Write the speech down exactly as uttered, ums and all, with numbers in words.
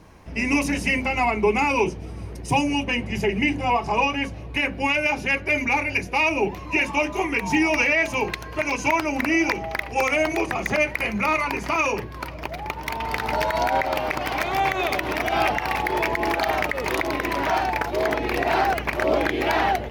Y no se sientan abandonados. Somos veintiséis mil trabajadores que puede hacer temblar el Estado, y estoy convencido de eso, pero solo unidos podemos hacer temblar al Estado.